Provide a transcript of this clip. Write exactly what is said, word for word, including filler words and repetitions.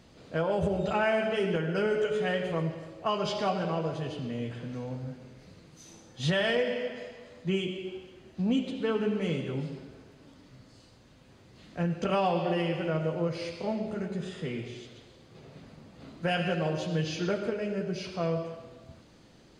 En of ontaarde in de leutigheid van alles kan en alles is meegenomen. Zij die niet wilden meedoen en trouw bleven aan de oorspronkelijke geest, werden als mislukkelingen beschouwd